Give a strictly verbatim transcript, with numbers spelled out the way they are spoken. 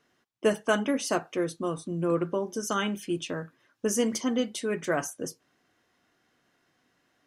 The Thunderceptor's most notable design feature was intended to address this problem.